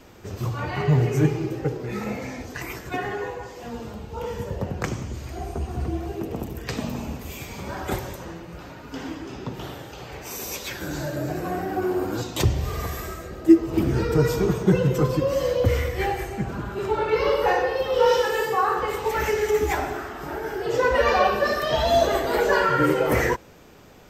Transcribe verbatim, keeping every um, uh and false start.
뭐지?